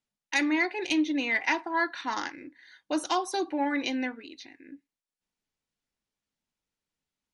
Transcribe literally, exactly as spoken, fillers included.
American engineer F R Kahn was also born in the region.